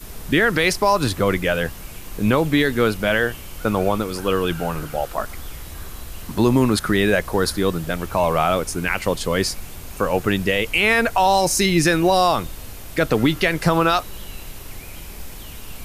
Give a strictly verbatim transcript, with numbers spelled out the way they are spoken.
Beer and baseball just go together. And no beer goes better than the one that was literally born in the ballpark. Blue Moon was created at Coors Field in Denver, Colorado. It's the natural choice for opening day and all season long. Got the weekend coming up.